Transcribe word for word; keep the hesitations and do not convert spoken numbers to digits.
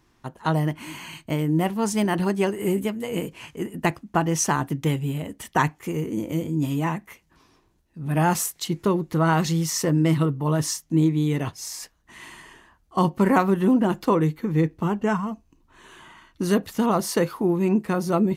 ale nervózně nadhodil tak padesát devět, tak nějak. Vrásčitou tváří se myhl bolestný výraz. Opravdu natolik vypadám? Zeptala se chůvinka zami,